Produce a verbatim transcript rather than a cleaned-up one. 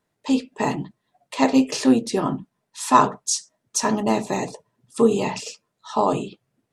peipen, cerrig llwydion, ffawt, tangnefedd, fwyell, hoe.